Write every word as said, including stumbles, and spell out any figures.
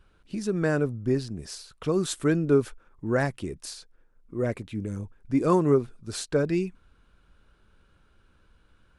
He's a man of business, close friend of Rackett's. Rackett, you know, the owner of The Study.